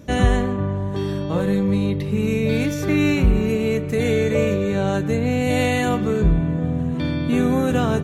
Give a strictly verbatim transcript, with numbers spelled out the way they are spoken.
और मीठी सी तेरी यादें अब यूं रात